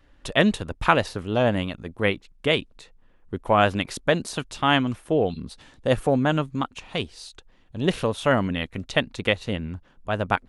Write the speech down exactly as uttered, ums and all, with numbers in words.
To enter the Palace of Learning at the Great Gate requires an expense of time and forms, therefore men of much haste and little ceremony are content to get in by the back